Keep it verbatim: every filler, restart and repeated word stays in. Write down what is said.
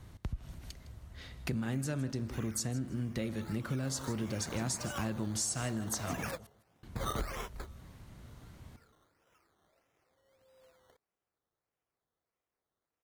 Gemeinsam mit dem Produzenten David Nicholas wurde das erste Album Silencer aufgenommen.